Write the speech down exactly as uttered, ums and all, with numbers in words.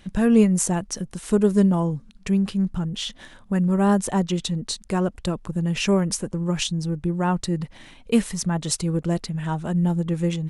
Napoleon sat at the foot of the knoll, drinking punch, when Murad's adjutant galloped up with an assurance that the Russians would be routed if His Majesty would let him have another division.